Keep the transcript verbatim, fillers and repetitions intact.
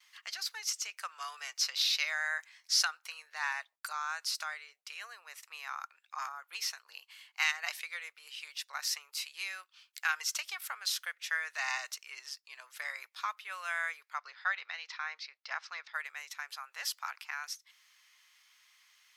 I just wanted to take a moment to share something that God started dealing with me on uh, recently, and I figured it'd be a huge blessing to you. Um, it's taken from a scripture that is, you know, very popular. You probably heard it many times. You definitely have heard it many times on this podcast.